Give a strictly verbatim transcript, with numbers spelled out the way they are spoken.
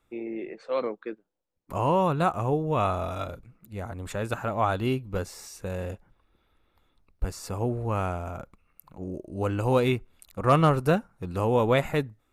اثاره وكده. اه لا هو يعني مش عايز احرقه عليك، بس بس هو و- واللي هو ايه، الرانر ده اللي هو واحد